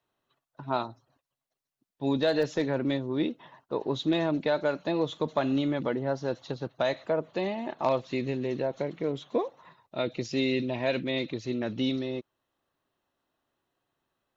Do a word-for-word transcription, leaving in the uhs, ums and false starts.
हाँ, पूजा जैसे घर में हुई तो उसमें हम क्या करते हैं, उसको पन्नी में बढ़िया से अच्छे से पैक करते हैं और सीधे ले जा करके उसको अ, किसी नहर में, किसी नदी में